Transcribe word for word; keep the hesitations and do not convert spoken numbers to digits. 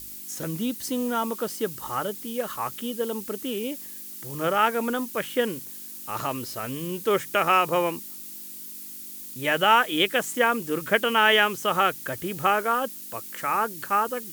Sandeep sing नामकस्य भारतीयहाकीदलं प्रति पुनरागमनं पश्यन् अहं सन्तुष्टः अभवम्। यदा एकस्यां दुर्घटनायां सः कटिभागात् पक्षाघातग्रस्तः